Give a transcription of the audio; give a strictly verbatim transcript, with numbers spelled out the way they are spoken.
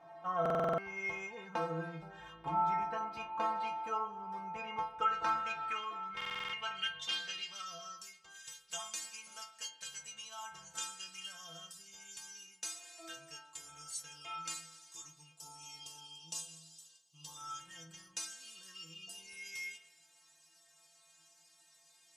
പുഞ്ചിരി തഞ്ചി കൊഞ്ചിക്കോ മുന്തിരി മുത്തൊളി ചുണ്ടിക്കോ വർണ്ണ ചുണ്ടരിവാവേ താങ്കി നക്കത്തകതിമിയാടും തങ്ക നിലാവേ തങ്ക കൊലുസല്ലേ കുറുകും കുയിലല്ലേ മാനകമല്ലല്ലേ